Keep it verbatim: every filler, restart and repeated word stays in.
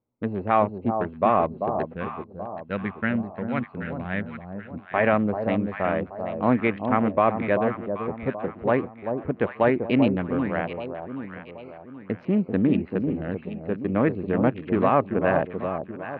Missus Housekeeper's Bob, they'll be friends for once in their lives and fight on the same side. I'll engage Tom and Bob together. We'll put to flight, put to flight any number of rats. It seems to me, said the nurse, that the noises are much too loud for that.